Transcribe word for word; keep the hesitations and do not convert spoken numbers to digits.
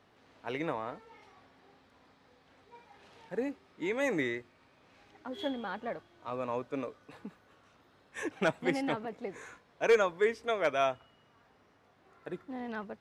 అలిగినావా? అరే ఏమైంది? అవసరం మాట్లాడు. అదో నవ్వుతున్నావు. నవ్వేసినావు. అరే నవ్వేసినావు కదా. అరే